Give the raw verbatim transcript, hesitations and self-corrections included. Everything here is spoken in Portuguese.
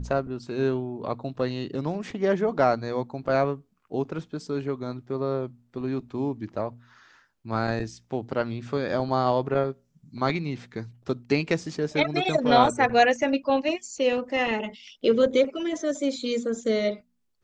sabe? Eu, eu acompanhei, eu não cheguei a jogar, né? Eu acompanhava outras pessoas jogando pela, pelo YouTube e tal. Mas, pô, pra mim foi, é uma obra magnífica. Tu tem que assistir a É segunda mesmo? Nossa, temporada. agora você me convenceu, cara. Eu vou ter que começar a assistir essa série.